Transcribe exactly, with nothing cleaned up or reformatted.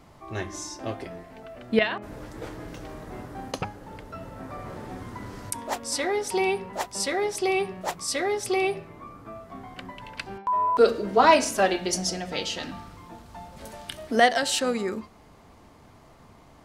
Nice. Okay. Yeah? Seriously? Seriously? Seriously? But why study business innovation? Let us show you.